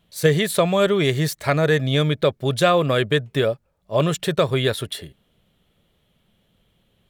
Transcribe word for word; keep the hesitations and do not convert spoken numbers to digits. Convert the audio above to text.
ସେହି ସମୟରୁ ଏହି ସ୍ଥାନରେ ନିୟମିତ ପୂଜା ଓ ନୈବେଦ୍ୟ ଅନୁଷ୍ଠିତ ହୋଇଆସୁଛି ।